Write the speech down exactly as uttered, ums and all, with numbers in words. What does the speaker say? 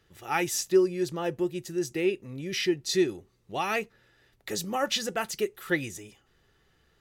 I still use MyBookie to this date, and you should too. Why? Because March is about to get crazy.